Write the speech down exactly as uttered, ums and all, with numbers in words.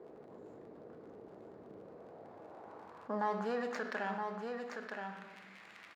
На девять утра, на девять утра.